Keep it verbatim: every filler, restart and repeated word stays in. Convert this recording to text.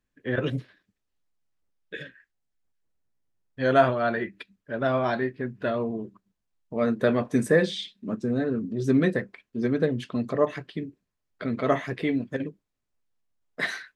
يا يا لهوي عليك، يا لهوي عليك انت و... وانت ما بتنساش، ما بتنساش بذمتك، بذمتك مش كان قرار حكيم؟ كان قرار حكيم وحلو.